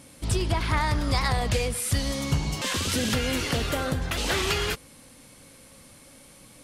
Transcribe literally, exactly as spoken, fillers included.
血が花です。